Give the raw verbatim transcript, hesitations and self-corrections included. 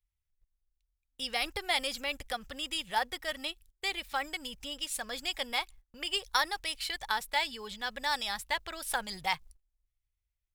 Event management company दी रद्द करने ते रिफंड नीतियें गी समझने कन्नै मिगी अनअपेक्षत आस्तै योजना बनाने आस्तै भरोसा मिलदा ऐ।